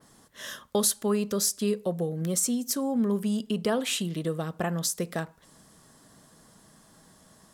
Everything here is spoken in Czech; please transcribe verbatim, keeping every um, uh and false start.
O spojitosti obou měsíců mluví i další lidová pranostika.